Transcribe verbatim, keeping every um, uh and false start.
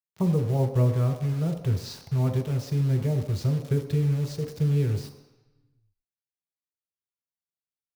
On the war broke out and left us, nor did I see him again for some fifteen or sixteen years.